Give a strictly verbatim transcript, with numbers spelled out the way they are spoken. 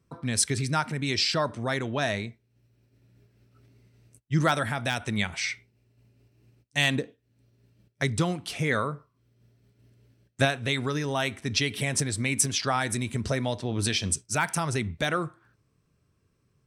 sharpness because he's not going to be as sharp right away. You'd rather have that than Yash. And I don't care that they really like that Jake Hansen has made some strides and he can play multiple positions. Zach Tom is a better